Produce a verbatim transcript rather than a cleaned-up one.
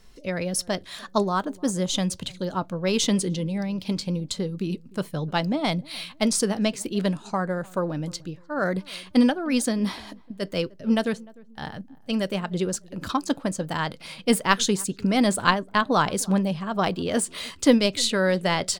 areas, but a lot of the positions, particularly operations, engineering, continue to be fulfilled by men. And so that makes it even harder for women to be heard. And another reason that they, another uh, thing that they have to do as a consequence of that is actually seek men as allies when they have ideas to make sure that